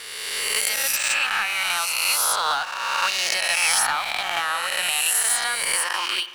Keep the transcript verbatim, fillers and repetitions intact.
When you did it yourself, and now with the Manny system, is a complete